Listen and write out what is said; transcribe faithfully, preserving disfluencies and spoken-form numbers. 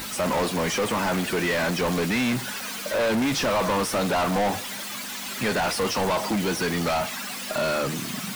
مثلا آزمایشات رو همینطوری انجام بدین، می چقدر مثلا در ماه یا در سال شما باید پول بذارین و